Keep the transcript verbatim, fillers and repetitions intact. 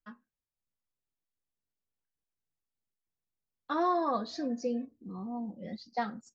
哦，圣经，哦，原来是这样子。